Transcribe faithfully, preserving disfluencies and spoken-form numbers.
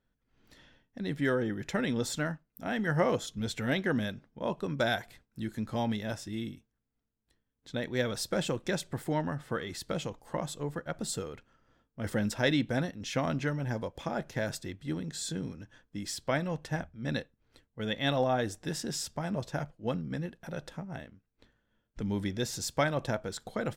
And if you're a returning listener, I am your host, Mister Anchorman. Welcome back. You can call me S E. Tonight we have a special guest performer for a special crossover episode. My friends Heidi Bennett and Sean German have a podcast debuting soon, the Spinal Tap Minute, where they analyze This Is Spinal Tap one minute at a time. The movie This Is Spinal Tap is quite a